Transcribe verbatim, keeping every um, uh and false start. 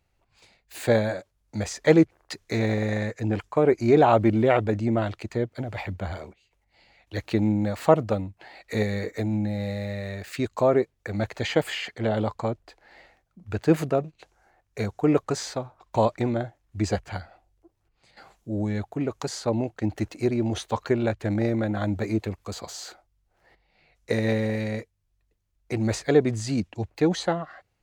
فمسألة آه إن القارئ يلعب اللعبة دي مع الكتاب أنا بحبها قوي. لكن فرضا آه إن في قارئ ما اكتشفش العلاقات، بتفضل آه كل قصة قائمة بذاتها، وكل قصة ممكن تتقري مستقلة تماما عن بقية القصص. آه المسألة بتزيد وبتوسع